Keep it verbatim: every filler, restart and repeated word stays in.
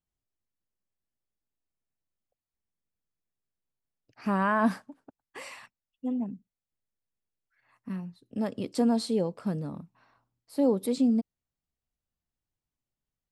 哈，天呐，啊，那也真的是有可能。所以我最近那